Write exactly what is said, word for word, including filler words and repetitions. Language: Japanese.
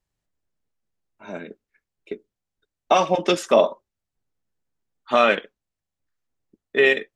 はい。けあ、本当ですか？はい。え